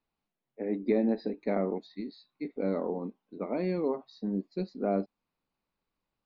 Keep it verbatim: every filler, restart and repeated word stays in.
Heggan-as akerrus-is i Ferɛun, dɣa iṛuḥ s netta s leɛsker.